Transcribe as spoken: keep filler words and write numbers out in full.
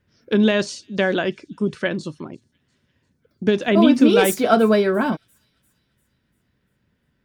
unless they're like good friends of mine. But I oh, need to like the other way around.